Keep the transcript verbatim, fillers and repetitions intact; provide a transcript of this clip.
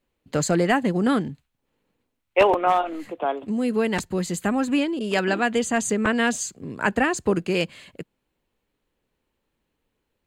Soledad, egunon. Egunon, ¿qué tal? Muy buenas, pues estamos bien y hablaba de esas semanas atrás porque